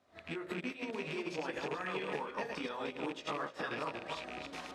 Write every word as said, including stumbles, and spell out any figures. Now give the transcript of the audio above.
You're competing with games like Terraria or Optia, which are ten dollars.